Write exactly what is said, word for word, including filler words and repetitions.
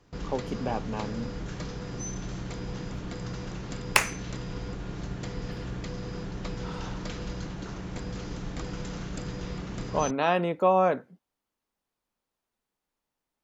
เขาคิดแบบนั้นก่อนหน้านี้ก็